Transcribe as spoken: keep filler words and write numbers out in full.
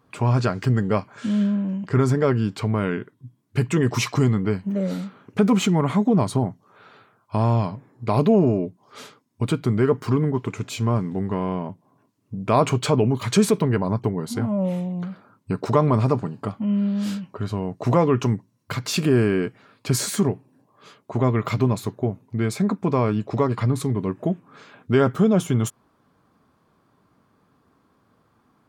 좋아하지 않겠는가 음. 그런 생각이 정말 백 중에 구십구였는데 네. 팬텀 싱어를 하고 나서 아 나도 어쨌든 내가 부르는 것도 좋지만 뭔가 나조차 너무 갇혀 있었던 게 많았던 거였어요. 어. 예, 국악만 하다 보니까 음. 그래서 국악을 좀 갇히게 제 스스로 국악을 가둬놨었고 근데 생각보다 이 국악의 가능성도 넓고 내가 표현할 수 있는